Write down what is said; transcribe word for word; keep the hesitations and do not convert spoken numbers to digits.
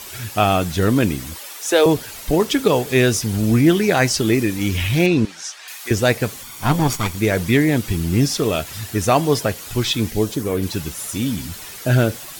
uh, Germany. So Portugal is really isolated. It hangs. It's like a almost like the Iberian Peninsula. It's almost like pushing Portugal into the sea. Uh,